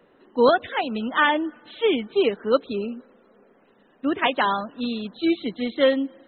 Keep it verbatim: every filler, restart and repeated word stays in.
国泰民安，世界和平。卢台长以居士之身